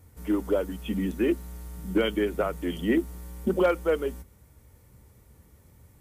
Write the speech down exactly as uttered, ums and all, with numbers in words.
que vous pouvez l'utiliser dans des ateliers qui pourraient permettre